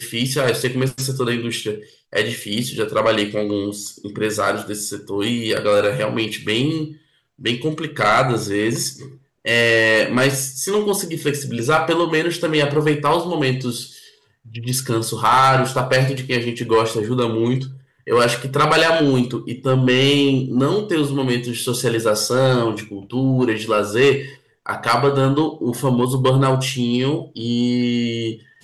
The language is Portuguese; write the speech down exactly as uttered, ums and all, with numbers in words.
difícil. Ah, eu sei como esse setor da indústria é difícil, já trabalhei com alguns empresários desse setor e a galera é realmente bem, bem complicada às vezes. É, mas se não conseguir flexibilizar, pelo menos também aproveitar os momentos de descanso raros, estar perto de quem a gente gosta ajuda muito. Eu acho que trabalhar muito e também não ter os momentos de socialização, de cultura, de lazer, acaba dando o famoso burnoutinho e